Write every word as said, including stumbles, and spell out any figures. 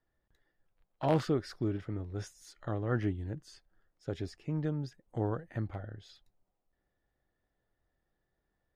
Also excluded from the lists are larger units, such as kingdoms or empires.